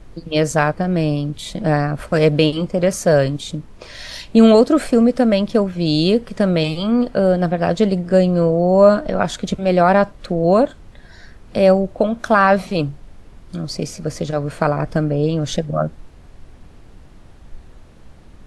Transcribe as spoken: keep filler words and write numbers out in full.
Exatamente. É, foi é bem interessante. E um outro filme também que eu vi, que também, ah, na verdade, ele ganhou, eu acho que de melhor ator, é o Conclave. Não sei se você já ouviu falar também, ou chegou a...